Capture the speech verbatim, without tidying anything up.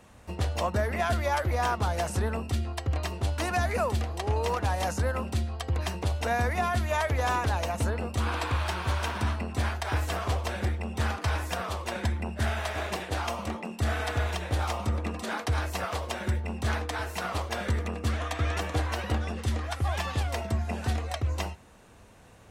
Oh, very, very, very, my yasrino. Be very, oh, na yasrino. Very, very, very, na yasrino.